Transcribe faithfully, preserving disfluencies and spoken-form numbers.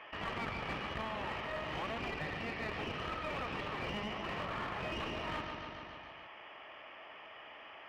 원하는 배치에 대해서